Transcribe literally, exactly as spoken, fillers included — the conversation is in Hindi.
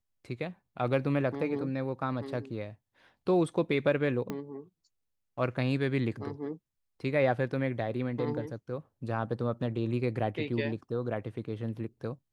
ठीक है, अगर तुम्हें लगता है कि हम्म तुमने वो काम अच्छा हम्म किया है तो उसको पेपर पे लो हम्म और कहीं पे भी लिख दो। हम्म ठीक है, या फिर तुम एक डायरी मेंटेन कर हम्म सकते हो जहाँ पे तुम अपने डेली के ठीक ग्रैटिट्यूड है। लिखते हो, ग्रैटिफिकेशंस लिखते हो।